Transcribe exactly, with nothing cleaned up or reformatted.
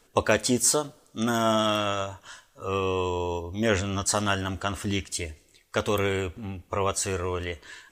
покатиться на э, межнациональном конфликте, который провоцировали